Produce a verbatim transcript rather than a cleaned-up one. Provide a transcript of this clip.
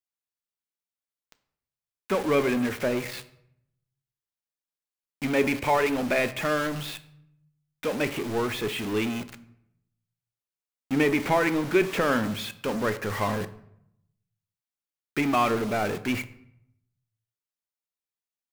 Don't rub it in their face. You may be parting on bad terms. Don't make it worse as you leave. You may be parting on good terms. Don't break their heart. Be moderate about it. Be